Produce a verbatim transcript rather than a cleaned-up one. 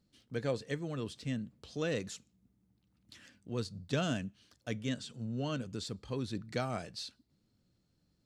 because every one of those ten plagues was done against one of the supposed gods.